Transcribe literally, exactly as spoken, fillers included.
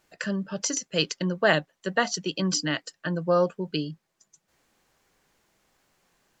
can participate in the web, the better the internet and the world will be.